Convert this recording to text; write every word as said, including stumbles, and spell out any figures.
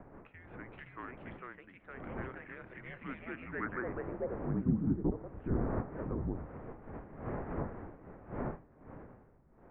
Thank you, sorry, thank you, sorry, thank you, sorry. Thank you, sorry.